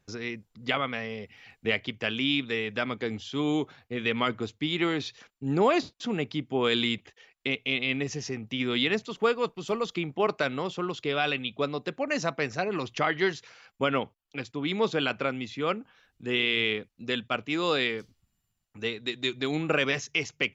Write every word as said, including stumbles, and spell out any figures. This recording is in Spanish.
Eh, llámame de Aqib Talib, de Ndamukong Suh, eh, de Marcus Peters. No es un equipo elite en, en ese sentido. Y en estos juegos, pues son los que importan, ¿no? Son los que valen. Y cuando te pones a pensar en los Chargers, bueno, estuvimos en la transmisión de, del partido de, de, de, de, de un revés espectacular